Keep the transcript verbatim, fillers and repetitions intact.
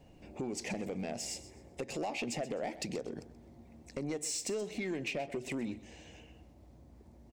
who was kind of a mess. The Colossians had their act together. And yet still here in chapter three,